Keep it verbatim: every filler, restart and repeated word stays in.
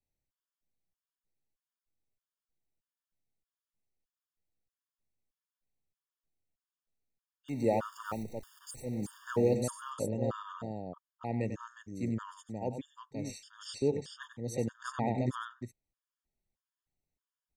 يا عم فتحي انا اعمل تيم مع ابي الشغل مثلا